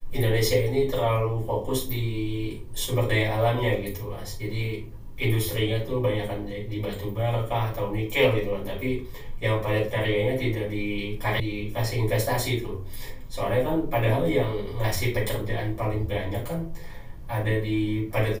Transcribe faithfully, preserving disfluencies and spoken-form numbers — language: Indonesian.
Indonesia ini terlalu fokus di sumber daya alamnya gitu Mas. Jadi industrinya tuh banyakan di, di batu bara kah atau nikel gitu kan, tapi yang padat karyanya tidak di, dikasih investasi tuh. Soalnya kan padahal yang ngasih pekerjaan paling banyak kan ada di padat